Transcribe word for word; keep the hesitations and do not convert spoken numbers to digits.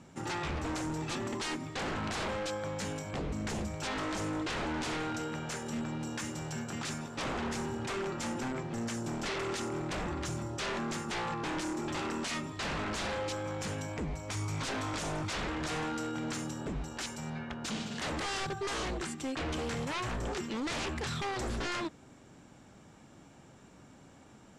Stick it out, make a hole from